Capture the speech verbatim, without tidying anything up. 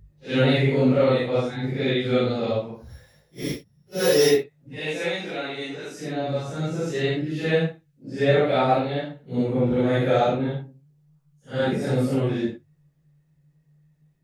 e non è che compravo le cose anche per il giorno dopo. E, inizialmente un'alimentazione abbastanza semplice, zero carne, non compro mai carne, anche se non sono vegetariano.